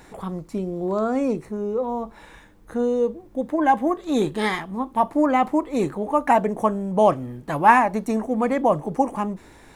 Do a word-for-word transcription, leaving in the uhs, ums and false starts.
ความจริงเว้ยคือโอ้คือกูพูดแล้วพูดอีกอ่ะพอพูดแล้วพูดอีกกูก็กลายเป็นคนบ่นแต่ว่าจริงๆกูไม่ได้บ่นกูพูดความ